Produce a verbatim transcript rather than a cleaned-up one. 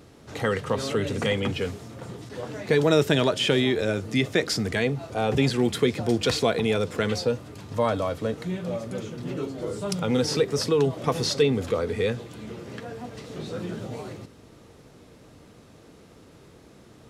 carried across through to the game engine. Okay, one other thing I'd like to show you, uh, the effects in the game. Uh, these are all tweakable just like any other parameter via Live Link. I'm going to select this little puff of steam we've got over here.